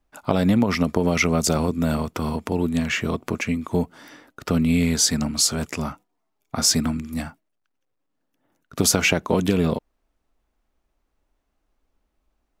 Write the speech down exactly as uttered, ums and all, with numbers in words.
Ale nemožno považovať za hodného toho poludňajšieho odpočinku, kto nie je synom svetla a synom dňa. Kto sa však oddelil